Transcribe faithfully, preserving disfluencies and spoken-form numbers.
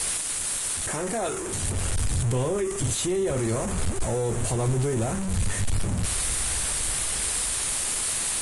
Kanka bağı ikiye yarıyor o palamuduyla.